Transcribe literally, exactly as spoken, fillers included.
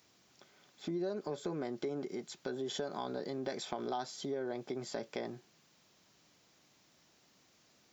Sweden also maintained its position on the index from last year, ranking second.